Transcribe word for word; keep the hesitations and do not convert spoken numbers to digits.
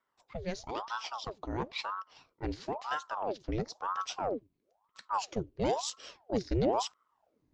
Previous allegations of corruption and fruitless and wasteful expenditure. As to this, with the news